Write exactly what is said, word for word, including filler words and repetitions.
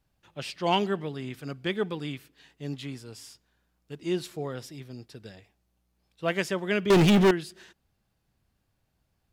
a stronger belief and a bigger belief in Jesus that is for us even today. So like I said, we're going to be in Hebrews